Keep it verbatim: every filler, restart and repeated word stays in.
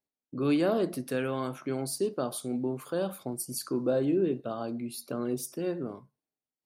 Goya était alors influencé par son beau-frère Francisco Bayeux et par Agustín Esteve.